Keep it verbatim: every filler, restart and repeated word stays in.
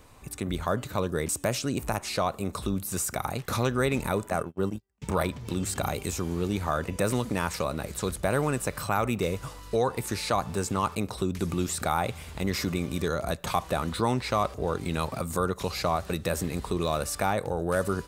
it's gonna be hard to color grade, especially if that shot includes the sky. Color grading out that really bright blue sky is really hard. It doesn't look natural at night. So it's better when it's a cloudy day, or if your shot does not include the blue sky and you're shooting either a top-down drone shot or, you know, a vertical shot, but it doesn't include a lot of sky, or wherever